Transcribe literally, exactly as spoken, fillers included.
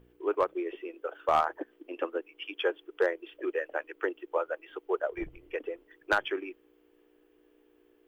with what we are seeing thus far in terms of the teachers preparing the students and the principals and the support that we've been getting. Naturally,